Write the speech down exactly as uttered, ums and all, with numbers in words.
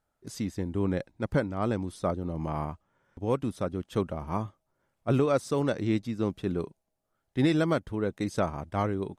အစီအစဉ်တို့နဲ့နှစ်ဖက်နားလည်မှုစာချုပ်တော်မှာဘောတူစာချုပ်ချုပ်တာဟာအလိုအဆုံးနဲ့အရေးကြီးဆုံးဖြစ်လို့ဒီနေ့လက်မှတ်ထိုးတဲ့ကိစ္စဟာဒါတွေကို